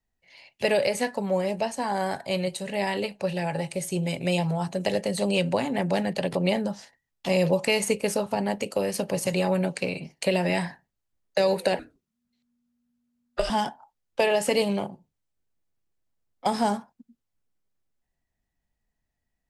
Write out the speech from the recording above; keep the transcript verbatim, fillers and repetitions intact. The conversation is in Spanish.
Pero esa como es basada en hechos reales, pues la verdad es que sí me, me llamó bastante la atención y es buena, es buena, te recomiendo. Eh, vos que decís que sos fanático de eso, pues sería bueno que, que la veas. Te va a gustar. Ajá, pero la serie no. Ajá.